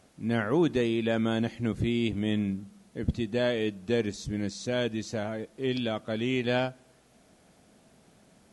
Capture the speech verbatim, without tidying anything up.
نعود إلى ما نحن فيه من ابتداء الدرس من السادسة إلا قليلا